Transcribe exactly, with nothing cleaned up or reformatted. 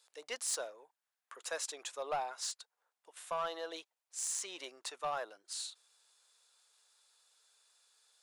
They did so, protesting to the last, but finally ceding to violence.